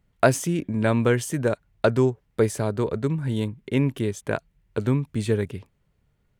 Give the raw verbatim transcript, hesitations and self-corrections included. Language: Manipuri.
ꯑꯁꯤ ꯅꯝꯕꯔꯁꯤꯗ ꯑꯗꯣ ꯄꯩꯁꯥꯗꯣ ꯑꯗꯨꯝ ꯍꯌꯦꯡ ꯏꯟ ꯀꯦꯁꯇ ꯑꯗꯨꯝ ꯄꯤꯖꯔꯒꯦ꯫